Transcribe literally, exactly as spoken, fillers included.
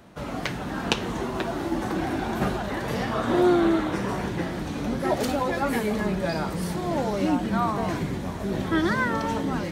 そうやな。